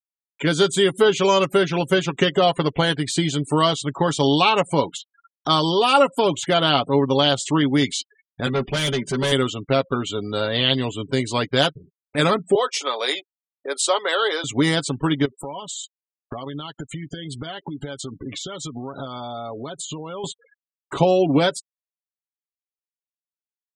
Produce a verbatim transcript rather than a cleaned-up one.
because it's the official, unofficial, official kickoff for the planting season for us. And, of course, a lot of folks, a lot of folks got out over the last three weeks and been planting tomatoes and peppers and uh, annuals and things like that. And unfortunately, in some areas, we had some pretty good frosts. Probably knocked a few things back. We've had some excessive uh, wet soils, cold, wet